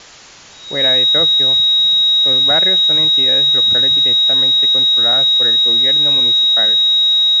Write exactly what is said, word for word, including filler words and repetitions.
Fuera de Tokio, los barrios son entidades locales directamente controladas por el gobierno municipal.